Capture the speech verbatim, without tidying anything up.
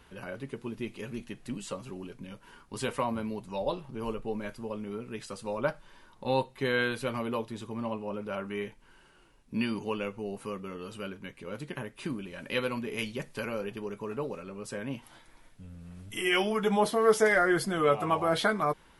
det här. Jag tycker politik är riktigt tusans roligt nu. Och ser fram emot val. Vi håller på med ett val nu, riksdagsvalet. Och eh, sen har vi lagtings- och kommunalvalet där vi nu håller på att förbereda oss väldigt mycket. Och jag tycker det här är kul igen. Även om det är jätterörigt i våra korridorer, eller vad säger ni? Mm. Jo, det måste man väl säga just nu. Att ja. När man börjar känna att